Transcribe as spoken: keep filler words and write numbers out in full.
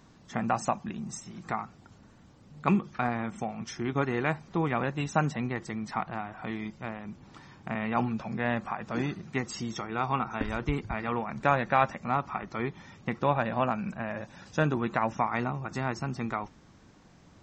長達十年時間。咁誒、呃、房署佢哋咧都有一啲申請嘅政策啊，去誒誒、呃呃、有唔同嘅排隊嘅次序啦，可能係有啲誒、呃、有老人家嘅家庭啦，排隊亦都係可能誒、呃、相對會較快啦，或者係申請較